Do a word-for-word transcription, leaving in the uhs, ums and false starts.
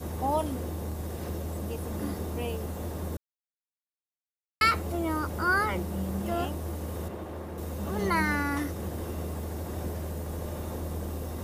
On. Sige, sige. Pray. On. Una.